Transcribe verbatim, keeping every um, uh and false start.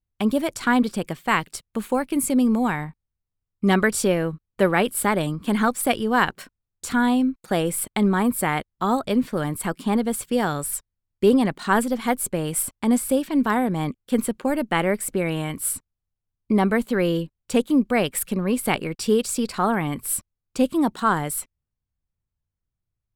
and give it time to take effect before consuming more. Number two, the right setting can help set you up. Time, place, and mindset all influence how cannabis feels. Being in a positive headspace and a safe environment can support a better experience. Number three, taking breaks can reset your T H C tolerance. Taking a pause